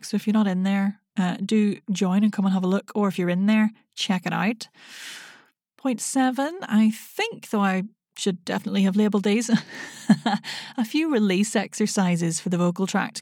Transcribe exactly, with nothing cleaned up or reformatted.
So if you're not in there, uh, do join and come and have a look. Or if you're in there, check it out. Point seven, I think, though I should definitely have labelled these, a few release exercises for the vocal tract.